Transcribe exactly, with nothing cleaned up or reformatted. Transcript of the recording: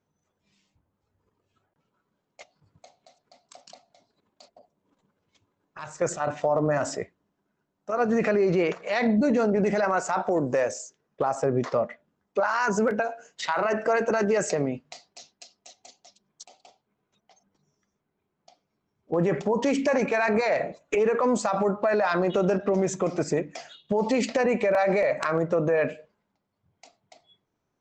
আজকে স্যার ফর্মে আছে, তোরা যদি খালি এই যে এক দুইজন যদি খালি আমার সাপোর্ট দেস ক্লাসের ভিতর, ক্লাস বেটা সারা রাত করে তোরা দিয়েছি আমি। ওই যে পঁচিশ তারিখের আগে এরকম সাপোর্ট পাইলে আমি তোদের প্রমিস করতেছি পঁচিশ তারিখের আগে আমি তোদের